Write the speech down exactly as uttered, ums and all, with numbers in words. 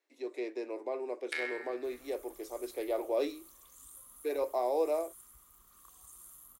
sitio que de normal una persona normal no iría porque sabes que hay algo ahí, pero ahora